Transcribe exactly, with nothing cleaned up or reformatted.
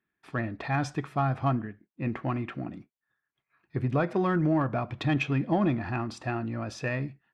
Frantastic five hundred in twenty twenty. If you'd like to learn more about potentially owning a Houndstown U S A,